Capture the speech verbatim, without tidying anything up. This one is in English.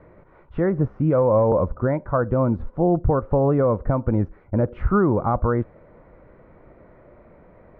Sherry's the C O O of Grant Cardone's full portfolio of companies and a true operation.